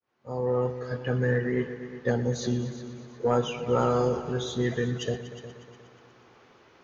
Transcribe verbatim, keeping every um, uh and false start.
"Our Katamari Damacy" was well received in Japan.